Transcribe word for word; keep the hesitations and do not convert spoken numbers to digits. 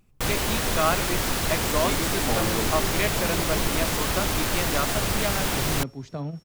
ਕਿ ਕੀ ਕਾਰ ਵਿੱਚ exhaust system ਨੂੰ ਅਪਗ੍ਰੇਡ ਕਰਨ ਵਰਗੀਆਂ ਸੋਧਾਂ ਕੀਤੀਆਂ ਜਾ ਸਕਦੀਆਂ ਹਨ? मैं पूछता हूँ